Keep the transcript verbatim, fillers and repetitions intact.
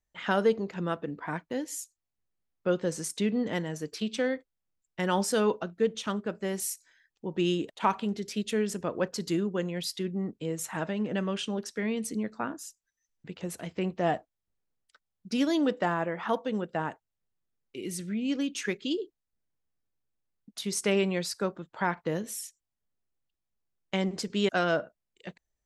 how they can come up in practice, both as a student and as a teacher. And also a good chunk of this will be talking to teachers about what to do when your student is having an emotional experience in your class. Because I think that dealing with that or helping with that is really tricky to stay in your scope of practice and to be a, a